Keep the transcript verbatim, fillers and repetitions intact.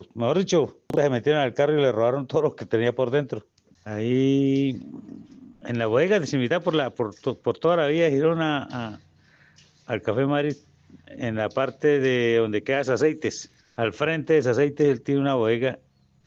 mejor dicho, se metieron al carro y le robaron todo lo que tenía por dentro. Ahí en la bodega de Cimitá, por, la, por, por toda la vía de Girón a, a, al Café Madrid, en la parte de donde quedan Aceites. Al frente de Aceites él tiene una bodega